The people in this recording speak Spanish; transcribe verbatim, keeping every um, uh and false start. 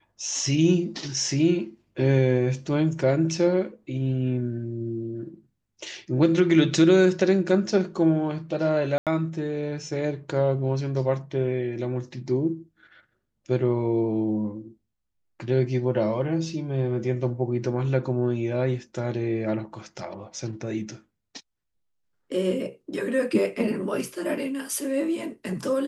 Sí, sí, eh, estuve en cancha y mm, encuentro que lo chulo de estar en cancha es como estar adelante, cerca, como siendo parte de la multitud, pero creo que por ahora sí me, me tienta un poquito más la comodidad y estar eh, a los costados, sentadito. Eh, yo creo que en el Movistar Arena se ve bien en todo